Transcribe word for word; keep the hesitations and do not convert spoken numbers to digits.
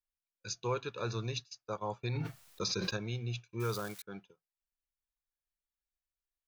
Es deutet also nichts darauf hin, dass der Termin nicht früher sein könnte.